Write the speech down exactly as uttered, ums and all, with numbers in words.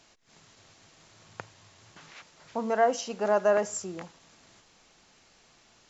умирающие города россии